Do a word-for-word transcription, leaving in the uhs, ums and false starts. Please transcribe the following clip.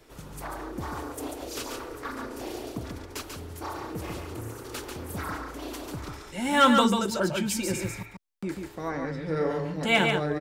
Damn, those lips are juicy as f***. Damn.